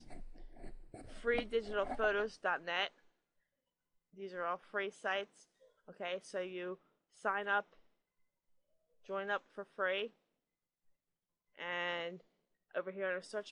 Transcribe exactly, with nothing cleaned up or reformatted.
free digital photos dot net. These are all free sites. Okay, so you sign up, join up for free, and over here in the search